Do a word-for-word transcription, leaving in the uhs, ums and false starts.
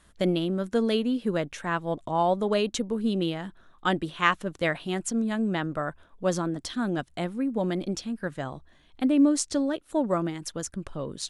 the name of the lady who had traveled all the way to Bohemia on behalf of their handsome young member was on the tongue of every woman in Tankerville, and a most delightful romance was composed.